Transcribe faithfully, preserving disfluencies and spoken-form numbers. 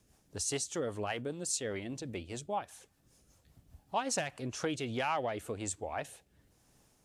the sister of Laban the Syrian, to be his wife. Isaac entreated Yahweh for his wife,